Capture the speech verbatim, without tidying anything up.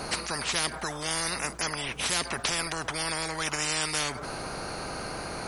from chapter one, I mean chapter ten, verse one, all the way to the end of